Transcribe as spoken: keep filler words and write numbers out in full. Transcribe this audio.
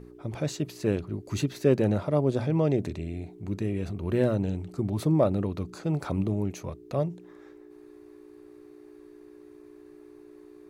한 팔십 세 그리고 구십 세 되는 할아버지 할머니들이 무대 위에서 노래하는 그 모습만으로도 큰 감동을 주었던